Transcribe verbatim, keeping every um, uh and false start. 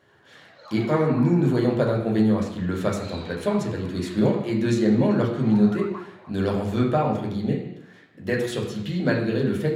Et un, nous ne voyons pas d'inconvénient à ce qu'ils le fassent en tant que plateforme, c'est pas du tout excluant. Et deuxièmement, leur communauté ne leur en veut pas, entre guillemets, d'être sur Tipeee malgré le fait